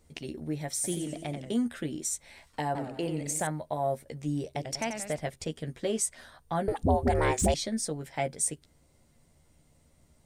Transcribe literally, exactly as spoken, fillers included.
we have seen an increase um, in some of the attacks that have taken place on organizations. So we've had